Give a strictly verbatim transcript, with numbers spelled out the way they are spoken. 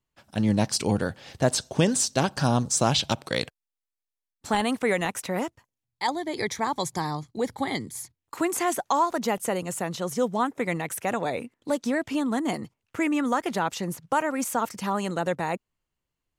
on your next order. That's quince.com slash upgrade. Planning for your next trip? Elevate your travel style with Quince. Quince has all the jet-setting essentials you'll want for your next getaway, like European linen, premium luggage options, buttery soft Italian leather bag.